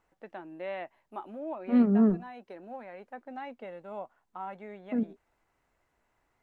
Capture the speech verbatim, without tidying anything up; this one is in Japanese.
ってたんで、まあ、もうやりたくないけど、うんうん、もうやりたくないけれど、ああいうや、うん